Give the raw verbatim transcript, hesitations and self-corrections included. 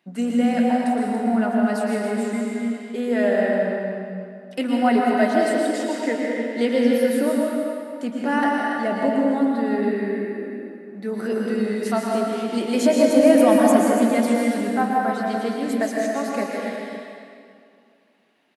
délai entre le moment où l'information est reçue et, euh, et le moment où elle est propagée. Et surtout, je trouve que les réseaux sociaux, t'es pas, il y a beaucoup moins de... de, de enfin, les, les chaînes de télé, elles ont un peu cette obligation de ne pas propager des fake news parce que je pense que